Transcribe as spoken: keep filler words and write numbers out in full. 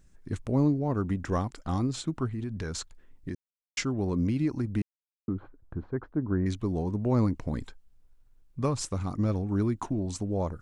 If boiling water be dropped on the superheated disc, its temperature will immediately be reduced to six degrees below the boiling point. Thus, the hot metal really cools the water.